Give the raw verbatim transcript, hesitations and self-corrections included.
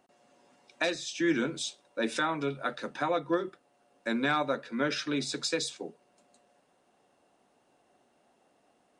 As students, they founded a cappella group, and now they're commercially successful.